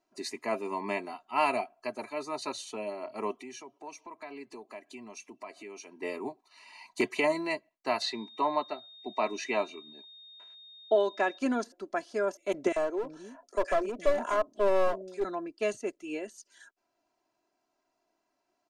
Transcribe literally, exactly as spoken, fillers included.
στατιστικά δεδομένα. Άρα, καταρχάς να σας ρωτήσω πώς προκαλείται ο καρκίνος του παχαίου εντέρου και ποια είναι τα συμπτώματα που παρουσιάζονται. Ο καρκίνος του παχαίου εντέρου mm-hmm. προκαλείται από κληρονομικές αιτίες